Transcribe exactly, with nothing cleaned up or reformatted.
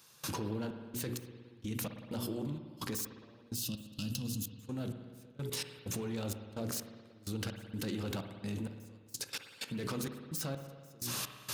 Corona-Infekt geht weit nach oben. Auch gestern ist es dreitausendfünfhundert, obwohl ja sonntags Gesundheitsämter ihre Daten melden. In der Konsequenz heißt